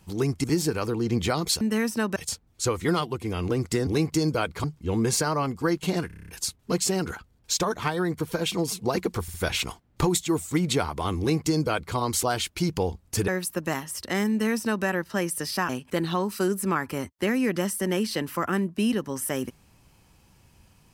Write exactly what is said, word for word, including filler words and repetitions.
LinkedIn. Visit other leading job sites. There's no but. So if you're not looking on LinkedIn, linkedin dot com, you'll miss out on great candidates like Sandra. Start hiring professionals like a professional. Post your free job on linkedin dot com slash people today. Deserves the best, and there's no better place to shop than Whole Foods Market. They're your destination for unbeatable savings.